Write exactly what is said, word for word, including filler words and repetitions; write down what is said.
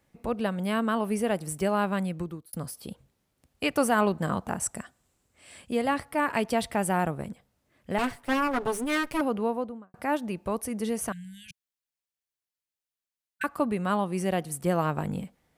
podľa mňa malo vyzerať vzdelávanie budúcnosti? Je to záľudná otázka. Je ľahká aj ťažká zároveň. Ľahká, lebo z nejakého dôvodu má každý pocit, že sa môže. Ako by malo vyzerať vzdelávanie?